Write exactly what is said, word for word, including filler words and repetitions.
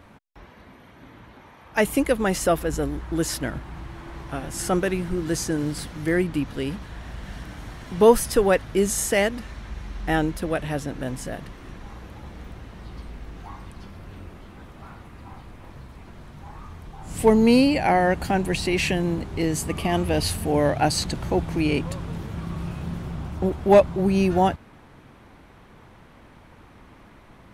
I think of myself as a listener, uh, somebody who listens very deeply, both to what is said and to what hasn't been said. For me, our conversation is the canvas for us to co-create what we want